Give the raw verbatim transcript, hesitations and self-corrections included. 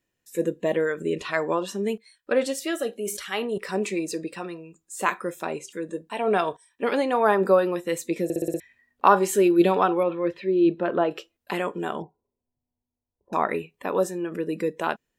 for the better of the entire world or something. But it just feels like these tiny countries are becoming sacrificed for the, I don't know. I don't really know where I'm going with this because obviously we don't want World War Three, but like, I don't know. Sorry, that wasn't a really good thought.